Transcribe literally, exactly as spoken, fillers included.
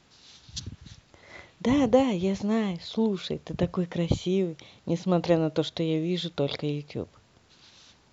да да я знаю слушай ты такой красивый несмотря на то что я вижу только youtube